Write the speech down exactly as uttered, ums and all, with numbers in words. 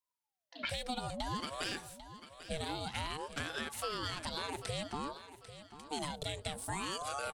People don't do it enough, you know, and I feel like a lot of people, you know, drink their friends.